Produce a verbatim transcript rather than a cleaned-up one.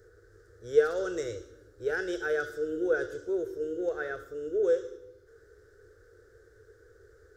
yaone, yani ayafungue, achukue ufunguo ayafungue